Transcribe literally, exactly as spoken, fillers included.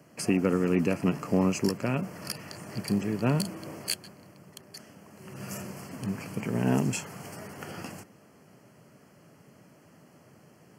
so you've got a really definite corner to look at. You can do that and flip it around.